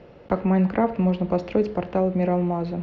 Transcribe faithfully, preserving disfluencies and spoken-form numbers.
как в minecraft можно построить портал в мир алмаза